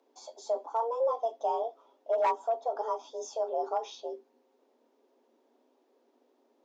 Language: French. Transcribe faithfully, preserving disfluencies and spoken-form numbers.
se promène avec elle et la photographie sur les rochers.